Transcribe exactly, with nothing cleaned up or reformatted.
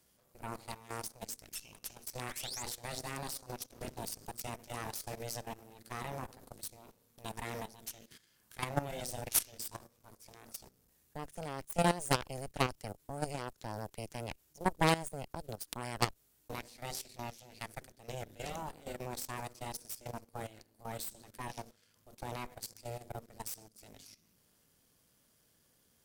bronhialne ostne stišnice. Znak se kaže već danas, ono što bitno se pacijent javlja svojim izabranim ljekarima kako bismo na vreme, znači, krenuli i završili sa vakcinacijom. Vakcinacija za ili protiv uvijek je aktualno pitanje zbog bojazni od nuspojava. Nekih većih neživih efekata nije bilo i moj savjet jeste svima koji, koji su, da kažem, u toj nekoj osjetljivoj grupi da se vakcinišu.